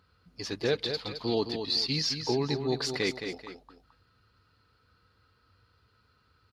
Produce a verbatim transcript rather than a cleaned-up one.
is adapted from Claude Debussy's Golliwogg's Cakewalk.